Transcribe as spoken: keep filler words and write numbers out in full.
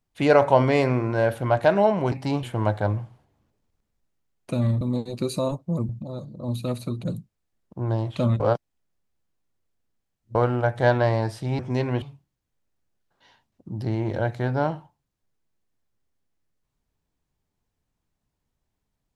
في رقمين في مكانهم والتين مش في مكانهم. تمام، مية تسعة وخمسة آلاف تلتمية. ماشي. تمام. بقول لك انا يا سيدي اتنين مش دقيقة كده.